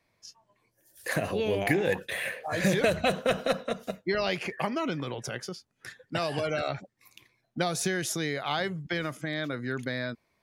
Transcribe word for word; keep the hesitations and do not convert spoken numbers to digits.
Oh, yeah. Well, good. I do. You're like, I'm not in Little Texas. No, but uh, no, seriously, I've been a fan of your band